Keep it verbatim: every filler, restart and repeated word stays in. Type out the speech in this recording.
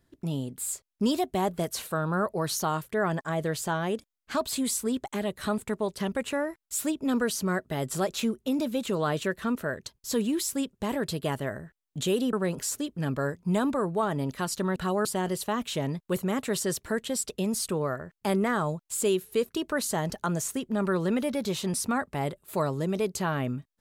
needs. Need a bed that's firmer or softer on either side? Helps you sleep at a comfortable temperature? Sleep Number Smart Beds let you individualize your comfort, so you sleep better together. J D ranks Sleep Number number one in customer power satisfaction with mattresses purchased in-store. And now, save fifty percent on the Sleep Number Limited Edition Smart Bed for a limited time.